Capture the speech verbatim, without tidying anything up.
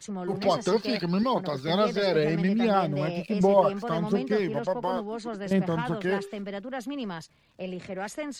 Pô, até fica, meu irmão, tá zero a zero, é M M A, não é kickbox, tá não sei o quê, papapá. Então, não sei o quê. Las temperaturas mínimas, el ligero ascenso.